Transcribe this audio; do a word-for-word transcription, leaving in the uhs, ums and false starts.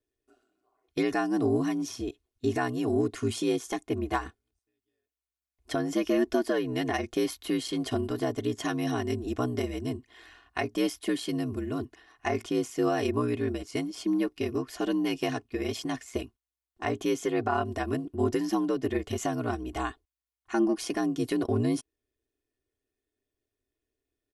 일 강은 오후 한 시, 이 강이 오후 두 시에 시작됩니다. 전 세계에 흩어져 있는 알티에스 출신 전도자들이 참여하는 이번 대회는 알티에스 출신은 물론 알티에스와 엠오유를 맺은 십육 개국 서른네 개 학교의 신학생, 알티에스를 마음 담은 모든 성도들을 대상으로 합니다. 한국 시간 기준 오는